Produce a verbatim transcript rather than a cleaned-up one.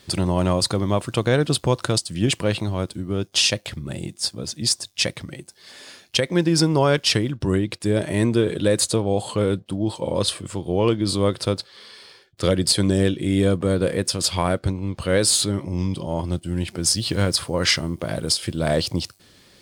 Zu einer neuen Ausgabe im Apfeltalk Editors Podcast. Wir sprechen heute über Checkmate. Was ist Checkmate? Checkmate ist ein neuer Jailbreak, der Ende letzter Woche durchaus für Furore gesorgt hat. Traditionell eher bei der etwas hypenden Presse und auch natürlich bei Sicherheitsforschern beides vielleicht nicht